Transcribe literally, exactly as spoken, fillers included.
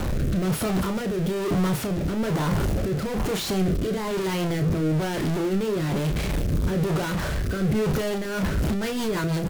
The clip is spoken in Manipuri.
ꯃꯐꯝ ꯑꯃꯗꯒꯤ ꯃꯐꯝ ꯑꯃꯗ ꯄꯨꯊꯣꯛ ꯄꯨꯁꯤꯟ ꯏꯔꯥꯏ ꯂꯥꯏꯅ ꯇꯧꯕ ꯂꯣꯏꯅ ꯌꯥꯔꯦ ꯑꯗꯨꯒ ꯀꯝꯄ꯭ꯌꯨꯇꯔꯅ ꯃꯩ ꯌꯥꯝꯅ